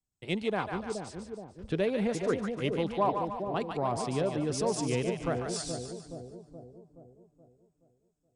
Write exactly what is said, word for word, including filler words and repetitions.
Indianapolis. Today in history, April twelfth. Mike Gracia, The Associated Press.